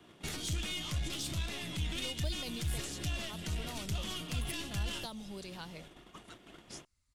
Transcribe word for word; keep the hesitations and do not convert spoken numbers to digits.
Global manufacturing ਹੱਬ ਬਣਾਉਣ ਲਈ ਤੇਜ਼ੀ ਨਾਲ ਕੰਮ ਹੋ ਰਿਹਾ ਹੈ।